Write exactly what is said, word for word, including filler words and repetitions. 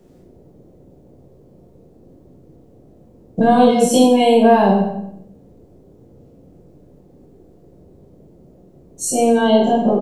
No, yo sí me iba, sí, no, yo tampoco.